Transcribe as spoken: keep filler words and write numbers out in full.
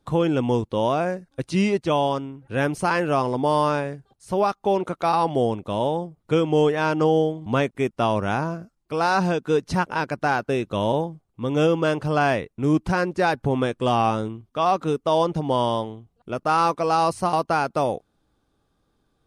khôi là một tuổi chi tròn rèm sai ròng là môi xóa côn ca cao mồn cổ cơ môi ano mày kê tàu ra lá hơi cơ chắc akata tê cổ mà ngơ mang khai nụ than chát phù mẹ lòn có cứ tôn thầm mong là tao có lao sao ta tổ